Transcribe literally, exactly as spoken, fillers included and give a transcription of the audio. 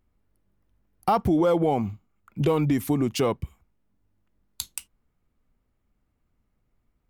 Apple wey warm don dey follow chop.